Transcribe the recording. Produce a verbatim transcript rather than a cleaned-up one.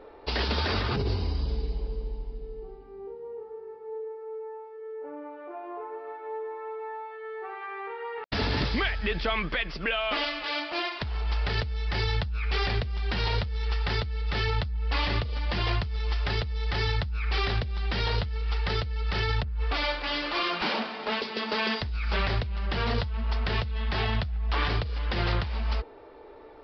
Make the trumpets blow.